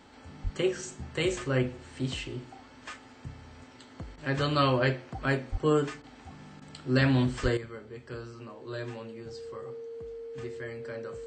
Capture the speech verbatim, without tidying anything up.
tastes tastes like fishy. I don't know. I I put lemon flavor because you know lemon used for different kind of